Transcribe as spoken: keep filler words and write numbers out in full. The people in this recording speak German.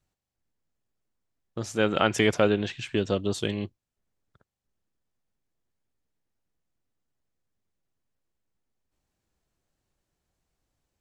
Das ist der einzige Teil, den ich gespielt habe, deswegen.